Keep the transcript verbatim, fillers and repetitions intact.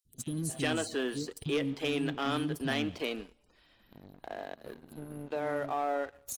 Genesis eighteen and nineteen. Uh, there are